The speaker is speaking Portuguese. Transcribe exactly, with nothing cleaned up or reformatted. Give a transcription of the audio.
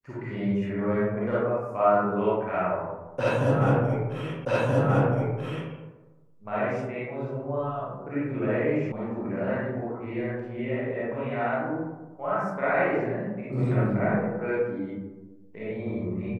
que o cliente viu é muito abafado o local, sabe? Sabe? Mas temos uma, um privilégio muito grande porque aqui é, é banhado com as praias, né? Tem muita praia Uhum, por aqui. Tem, uhum. tem